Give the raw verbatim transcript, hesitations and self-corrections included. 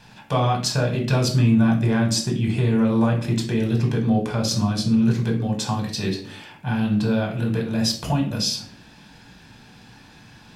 But uh, it does mean that the ads that you hear are likely to be a little bit more personalised and a little bit more targeted and uh, a little bit less pointless.